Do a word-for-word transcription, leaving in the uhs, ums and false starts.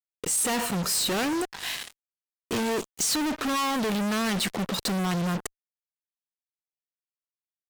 ça fonctionne. Et sur le plan de l'humain et du comportement alimentaire,